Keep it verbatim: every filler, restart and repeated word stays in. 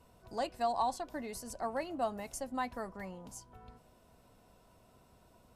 Lakeville also produces a rainbow mix of microgreens.